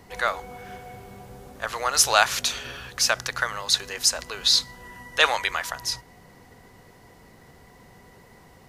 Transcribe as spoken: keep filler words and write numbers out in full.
to go. Everyone is left, except the criminals who they've set loose. They won't be my friends.